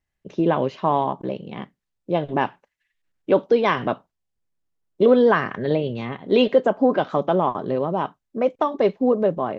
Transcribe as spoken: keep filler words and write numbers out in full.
ที่เราชอบอะไรเงี้ยอย่างแบบยกตัวอย่างแบบรุ่นหลานอะไรอย่างเงี้ยลี่ก็จะพูดกับเขาตลอดเลยว่าแบบไม่ต้องไปพูดบ่อย